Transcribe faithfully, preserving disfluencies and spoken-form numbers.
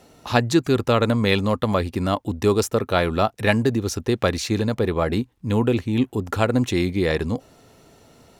ഹജ്ജ് തീർത്ഥാടനം മേൽനോട്ടം വഹിക്കുന്ന ഉദ്യോഗസ്ഥർക്കായുള്ള രണ്ട് ദിവസത്തെ പരിശീലന പരിപാടി ന്യൂഡൽഹിയിൽ ഉദ്ഘാടനം ചെയ്യുകയായിരുന്നു